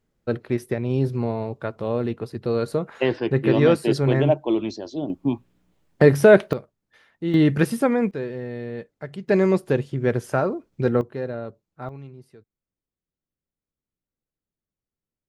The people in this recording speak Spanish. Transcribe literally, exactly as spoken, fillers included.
del cristianismo, católicos y todo eso, de que Dios Efectivamente, es un después de la ente. colonización. Exacto. Y precisamente eh, aquí tenemos tergiversado de lo que era a un inicio